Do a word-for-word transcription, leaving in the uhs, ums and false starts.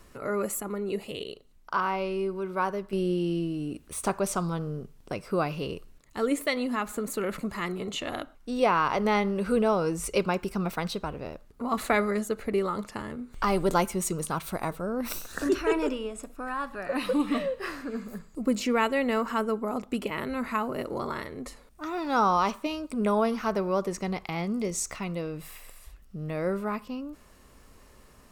or with someone you hate? I would rather be stuck with someone like who I hate. At least then you have some sort of companionship. Yeah, and then who knows, it might become a friendship out of it. Well, forever is a pretty long time. I would like to assume it's not forever. Eternity is forever. Would you rather know how the world began or how it will end? I don't know. I think knowing how the world is going to end is kind of nerve-wracking.